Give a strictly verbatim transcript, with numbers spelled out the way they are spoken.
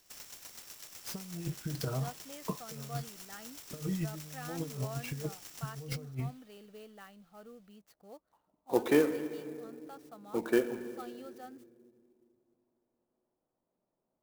cinq minutes plus tard, The place Tonburi line raw Cranbourne raw Pakenham railway लाइनहरू बीचको Okay, अन्तदेखि अन्तसम्म okay. संयोजन